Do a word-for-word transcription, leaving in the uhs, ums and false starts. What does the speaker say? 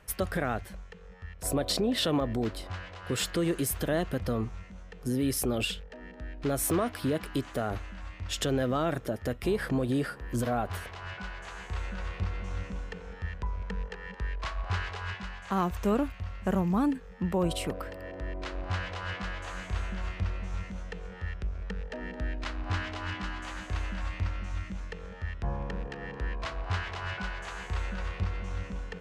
Стократ. Смачніша, мабуть, куштую із трепетом, звісно ж, на смак, як і та, що не варта таких моїх зрад. Автор Роман Бойчук.